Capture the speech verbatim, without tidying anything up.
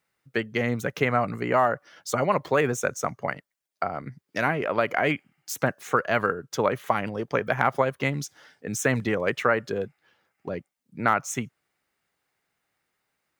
big games that came out in V R. So I want to play this at some point. Um, and I like I spent forever till I finally played the Half-Life games. And same deal. I tried to like not see